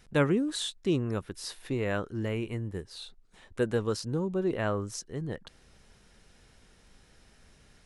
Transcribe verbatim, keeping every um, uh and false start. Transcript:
The real sting of its fear lay in this, that there was nobody else in it.